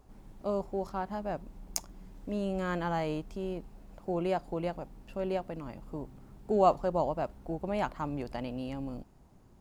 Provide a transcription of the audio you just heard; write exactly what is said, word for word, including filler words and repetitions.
เออครูคะถ้าแบบมีงานอะไรที่ครูเรียกครูเรียกแบบช่วยเรียกไปหน่อยคือกูอะเคยบอกว่าแบบกูก็ไม่อยากทำอยู่แต่ในนี้อะมึง